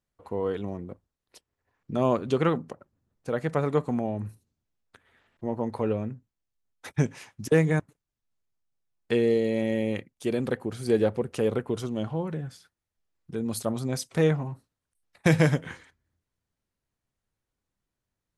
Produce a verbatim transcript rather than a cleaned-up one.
loco el mundo. No, yo creo que... pa- ¿Será que pasa algo como, como con Colón? Llegan, eh, quieren recursos de allá porque hay recursos mejores. Les mostramos un espejo.